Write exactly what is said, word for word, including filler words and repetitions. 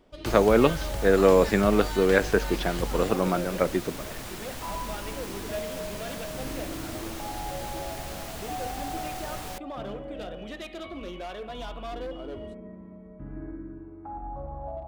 tus abuelos, pero si no los estuvieras escuchando, por eso lo mandé un ratito para que...